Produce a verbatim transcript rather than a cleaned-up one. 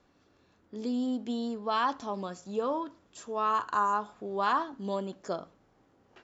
Lee Bee Wah, Thomas Yeo, Chua Ah Huwa Monica